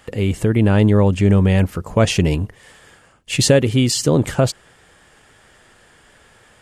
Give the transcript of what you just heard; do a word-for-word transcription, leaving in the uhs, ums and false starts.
a thirty-nine-year-old Juneau man for questioning. She said he's still in custody.